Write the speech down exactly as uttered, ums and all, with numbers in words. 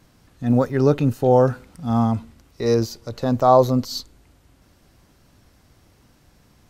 And what you're looking for um, is a ten thousandths